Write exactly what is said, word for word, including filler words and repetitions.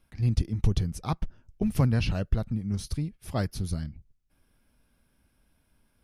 lehnte Impotenz ab, um von der Schallplattenindustrie frei zu sein.